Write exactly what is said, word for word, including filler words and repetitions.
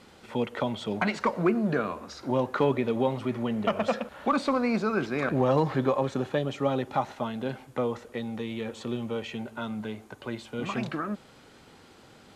Ford console. And it's got windows. Well, Corgi, the ones with windows. What are some of these others here? Well, we've got obviously the famous Riley Pathfinder, both in the uh, saloon version and the, the police version. My grand